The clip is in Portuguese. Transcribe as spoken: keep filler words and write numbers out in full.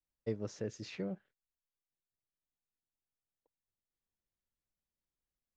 E você assistiu?